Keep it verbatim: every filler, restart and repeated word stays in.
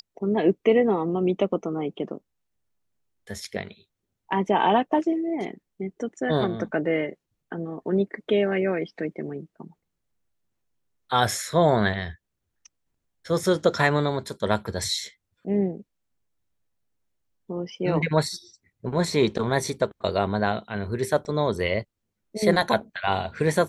こんな売ってるのあんま見たことないけど。確かに。あ、じゃああらかじめネット通販とうんうん。かで、あの、お肉系は用意しといてもいいかも。あ、そうね。そうすると買い物もちょっと楽だし。うん。そうしんで、よもし、もし友達とかがまだ、あの、ふるさと納税う。うん。してなかったら、ふるさ